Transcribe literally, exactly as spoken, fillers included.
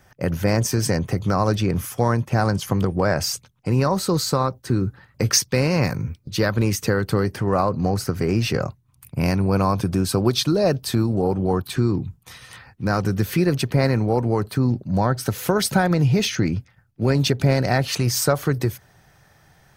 advances and technology and foreign talents from the West. And he also sought to expand Japanese territory throughout most of Asia and went on to do so, which led to World War Two. Now, the defeat of Japan in World War Two marks the first time in history when Japan actually suffered defeat